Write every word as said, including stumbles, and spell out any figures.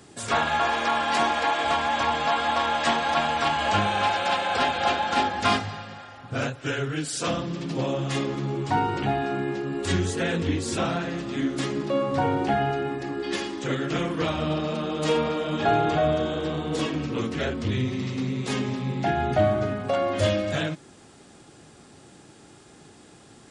That there is someone to stand beside you. Turn around, look at me.